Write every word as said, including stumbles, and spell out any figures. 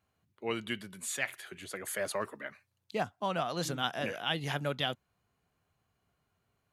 or the dude that did Sect, who's just like a fast hardcore band. Yeah. Oh no, listen, I, yeah. I, I have no doubt